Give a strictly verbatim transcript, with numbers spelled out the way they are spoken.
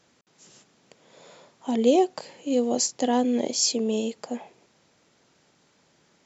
олег и его странная семейка